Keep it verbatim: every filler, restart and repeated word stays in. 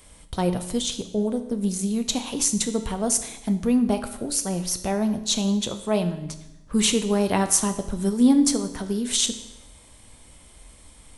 Plight of Fish, he ordered the vizier to hasten to the palace and bring back four slaves bearing a change of raiment, who should wait outside the pavilion till the caliph should